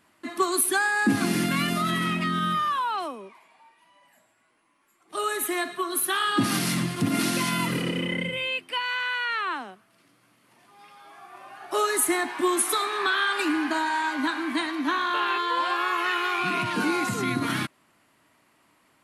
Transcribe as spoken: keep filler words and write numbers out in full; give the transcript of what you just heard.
¡Me muero! ¡Uy, se puso! ¡Qué rica! Hoy se puso más linda la nena.